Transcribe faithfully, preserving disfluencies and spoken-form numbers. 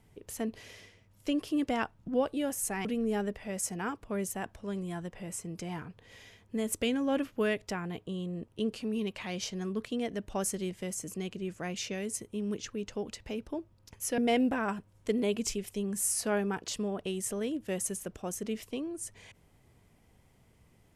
And thinking about what you're saying, putting the other person up, or is that pulling the other person down? And there's been a lot of work done in, in communication and looking at the positive versus negative ratios in which we talk to people. So remember the negative things so much more easily versus the positive things.